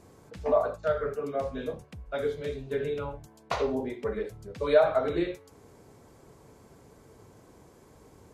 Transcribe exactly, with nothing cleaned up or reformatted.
थोड़ा अच्छा कंट्रोल आप ले लो ताकि उसमें झंझट ही ना हो, तो वो भी बढ़िया। तो यार अगले